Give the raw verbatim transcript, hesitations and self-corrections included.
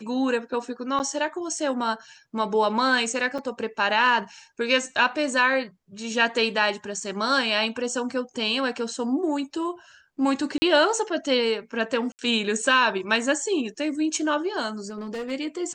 segura, porque eu fico, nossa, será que eu vou ser uma, uma boa mãe? Será que eu tô preparada? Porque apesar de já ter idade para ser mãe, a impressão que eu tenho é que eu sou muito, muito criança para ter, para ter um filho, sabe? Mas assim, eu tenho vinte e nove anos, eu não deveria ter esse